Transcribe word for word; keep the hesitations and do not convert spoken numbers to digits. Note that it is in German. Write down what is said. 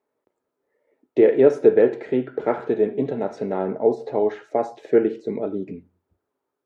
Der Erste Weltkrieg brachte den internationalen Austausch fast völlig zum Erliegen.